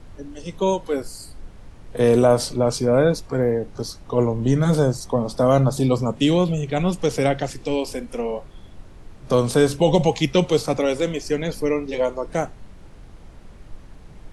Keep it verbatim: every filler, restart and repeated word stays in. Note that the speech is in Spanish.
En México, pues, eh, las, las ciudades pre- pues, colombinas, es cuando estaban así los nativos mexicanos, pues era casi todo centro. Entonces, poco a poquito, pues a través de misiones fueron llegando acá.